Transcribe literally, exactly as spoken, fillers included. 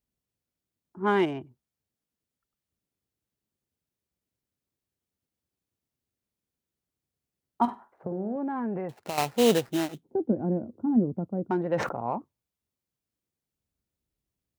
はい。あ、そうなんですか。そうですね。ちょっとあれ、かなりお高い感じですか？